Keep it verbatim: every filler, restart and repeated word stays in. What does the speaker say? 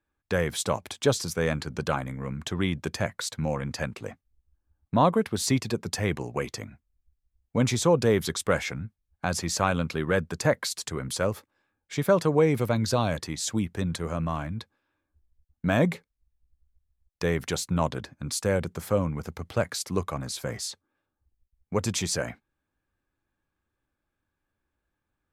Dave stopped just as they entered the dining room to read the text more intently. Margaret was seated at the table waiting. When she saw Dave's expression, as he silently read the text to himself, she felt a wave of anxiety sweep into her mind. "Meg?" Dave just nodded and stared at the phone with a perplexed look on his face. "What did she say?"